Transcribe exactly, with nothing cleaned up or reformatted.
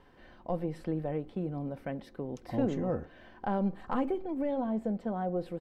obviously very keen on the French school too. Oh, sure. Um, I didn't realize until I was